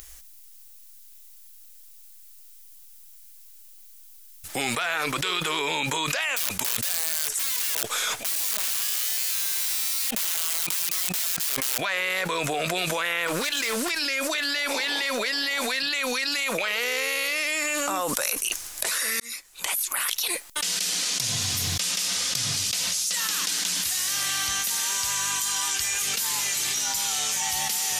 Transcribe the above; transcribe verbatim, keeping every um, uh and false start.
Boom bam, boom boom boom down, boom down. Boom boom boom boom. Willy willy willy willy willy willy willy wham. Oh baby, that's rockin'.